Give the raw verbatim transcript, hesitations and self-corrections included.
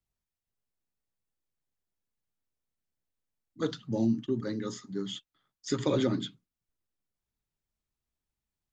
Vai tudo bom, tudo bem, graças a Deus. Você fala de onde?